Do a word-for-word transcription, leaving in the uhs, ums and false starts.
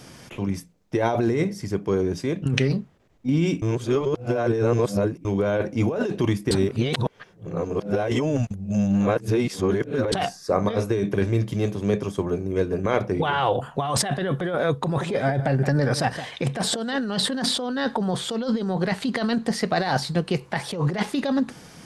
turisteable, si se puede decir. Ok. Y el museo le damos al lugar igual de turisteable. Hay un más de seis sobre, o sea, a más de tres mil quinientos metros sobre el nivel del mar. Wow, wow, o sea, pero, pero como a ver, para entender, o sea, esta zona no es una zona como solo demográficamente separada, sino que está geográficamente